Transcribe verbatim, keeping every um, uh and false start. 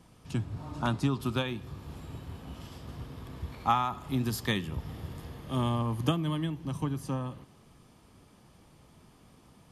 until today are in the schedule. В данный момент находятся